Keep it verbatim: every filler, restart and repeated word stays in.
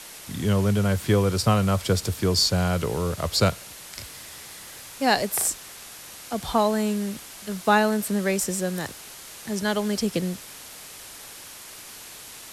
you know, Linda and I feel that it's not enough just to feel sad or upset. Yeah, it's appalling, the violence and the racism that has not only taken